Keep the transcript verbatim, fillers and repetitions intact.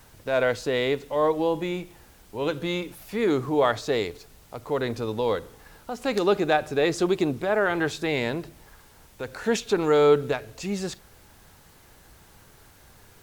that are saved, or it will be, will it be few who are saved, according to the Lord? Let's take a look at that today so we can better understand the Christian road that Jesus